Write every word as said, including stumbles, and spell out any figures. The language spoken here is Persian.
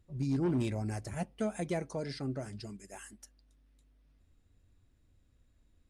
بیرون میراند حتی اگر کارشان را انجام بدهند.